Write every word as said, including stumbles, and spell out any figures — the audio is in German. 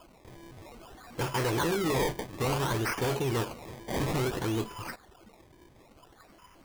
Nach einer langen Lehre eine Stärkung noch zufällig angebracht.